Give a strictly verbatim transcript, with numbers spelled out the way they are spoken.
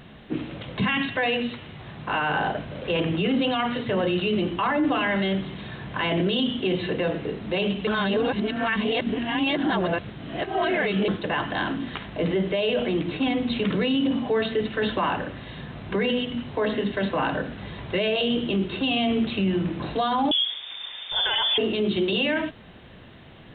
tax breaks, uh, and using our facilities, using our environment, and meat is for the, they, about them, is that they intend to breed horses for slaughter. Breed horses for slaughter. They intend to clone, engineer,